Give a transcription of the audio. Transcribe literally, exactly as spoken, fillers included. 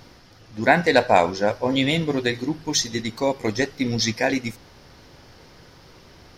Durante la pausa ogni membro del gruppo si dedicò a progetti musicali differenti.